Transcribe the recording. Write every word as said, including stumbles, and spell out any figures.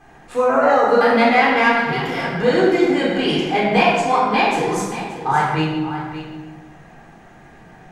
For our elder. And now, now, now, Boo did her bit, and that's what matters. I've been, I've been.